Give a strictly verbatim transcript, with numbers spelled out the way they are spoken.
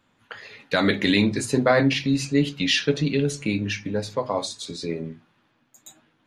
Damit gelingt es den beiden schließlich, die Schritte ihres Gegenspielers vorauszusehen.